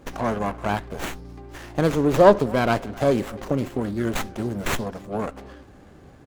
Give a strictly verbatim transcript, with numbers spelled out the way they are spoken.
part of our practice. And as a result of that, I can tell you from twenty-four years of doing this sort of work,